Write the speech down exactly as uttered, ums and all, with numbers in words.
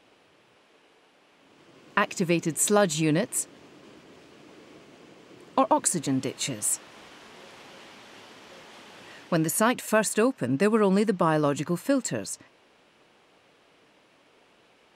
activated sludge units, or oxygen ditches. When the site first opened, there were only the biological filters.